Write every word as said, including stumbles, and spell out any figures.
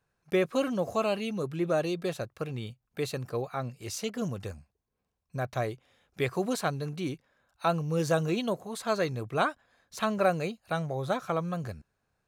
बेफोर नखरारि मोब्लिबारि बेसादफोरनि बेसेनखौ आं एसे गोमोदों, नाथाय बेखौबो सान्दों दि आं मोजाङै न'खौ साजायनोब्ला सांग्राङै रांबावजा खालामनांगोन।